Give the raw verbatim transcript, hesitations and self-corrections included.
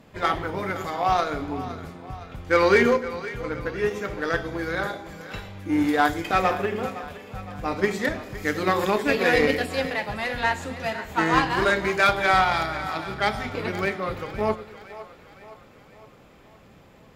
Las mejores fabadas del mundo. Te lo digo con experiencia porque la he comido ya. Y aquí está la prima, Patricia, que tú la conoces. Yo la invito siempre a comer la super fabada. Tú la invitaste a, a tu casa y comimos ahí con nuestro esposo.